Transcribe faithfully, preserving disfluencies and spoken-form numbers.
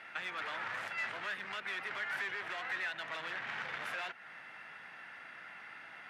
नहीं बताऊँ, और मैं हिम्मत नहीं होती, बट फिर भी ब्लॉग के लिए आना पड़ा मुझे। फिलहाल